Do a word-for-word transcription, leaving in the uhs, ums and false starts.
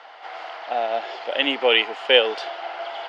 Uh, for anybody who failed